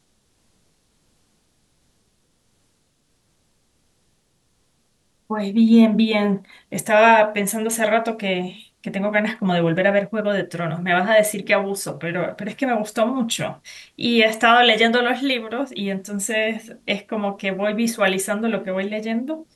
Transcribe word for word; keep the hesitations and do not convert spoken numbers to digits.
Pues bien, bien. Estaba pensando hace rato que, que tengo ganas como de volver a ver Juego de Tronos. Me vas a decir que abuso, pero, pero es que me gustó mucho. Y he estado leyendo los libros y entonces es como que voy visualizando lo que voy leyendo.